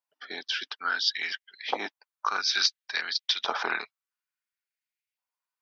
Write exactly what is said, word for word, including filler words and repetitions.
Heat treatment if heat causes damage to the filling.